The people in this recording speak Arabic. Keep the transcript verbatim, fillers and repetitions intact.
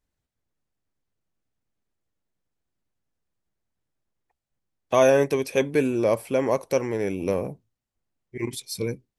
اه يعني انت بتحب الافلام اكتر من ال- من المسلسلات؟